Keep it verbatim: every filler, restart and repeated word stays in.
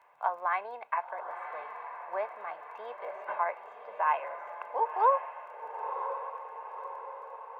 aligning effortlessly with my deepest heart's desires. Woo woo!